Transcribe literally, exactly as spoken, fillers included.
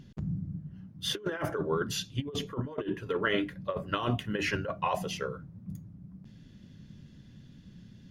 Soon afterwards, he was promoted to the rank of non-commissioned officer.